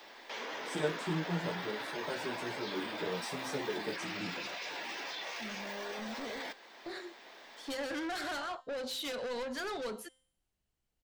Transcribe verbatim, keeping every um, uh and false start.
虽然听过很多说，但是这是唯一的亲身的一个经历。嗯，天哪！我去，我我真的我自